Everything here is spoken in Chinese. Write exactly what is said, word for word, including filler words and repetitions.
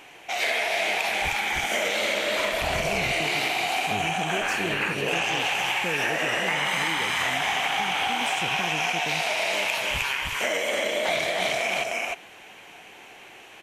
嗯，很多企业可能就是会有一点用完财务危机，那他们选到的这些东西。